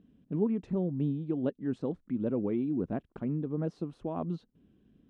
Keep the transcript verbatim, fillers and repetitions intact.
And will you tell me you'll let yourself be led away with that kind of a mess of swabs?